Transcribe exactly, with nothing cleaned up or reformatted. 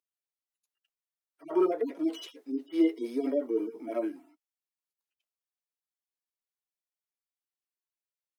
Kabulade nitie e yo rabolo maralum.